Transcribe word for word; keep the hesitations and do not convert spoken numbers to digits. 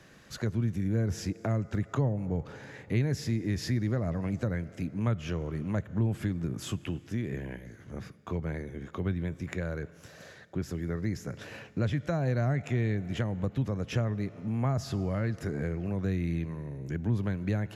scaturiti diversi altri combo e in essi eh, si rivelarono i talenti maggiori. Mike Bloomfield su tutti, eh, come, come dimenticare questo chitarrista. La città era anche, diciamo, battuta da Charlie Musselwhite, eh, uno dei, dei bluesman bianchi